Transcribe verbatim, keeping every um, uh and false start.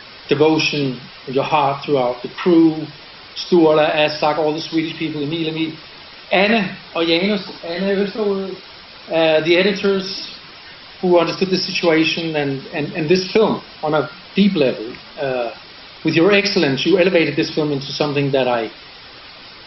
devotion of your heart throughout. The crew, Sturla, Asak, all the Swedish people, Emil, Emil, Anna og Janus, Anna Østerud, uh, the editors who understood the situation, and, and, and this film on a deep level. Uh, with your excellence, you elevated this film into something that I